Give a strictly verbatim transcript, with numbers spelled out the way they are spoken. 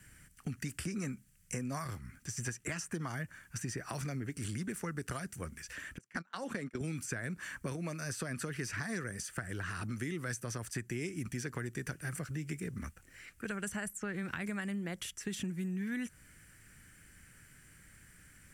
Und die klingen enorm. Das ist das erste Mal, dass diese Aufnahme wirklich liebevoll betreut worden ist. Das kann auch ein Grund sein, warum man so ein solches High-Res-File haben will, weil es das auf C D in dieser Qualität halt einfach nie gegeben hat. Gut, aber das heißt so im allgemeinen Match zwischen Vinyl